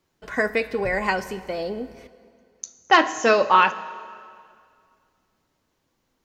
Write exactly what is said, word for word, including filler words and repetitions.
perfect warehousey thing. That's so awesome.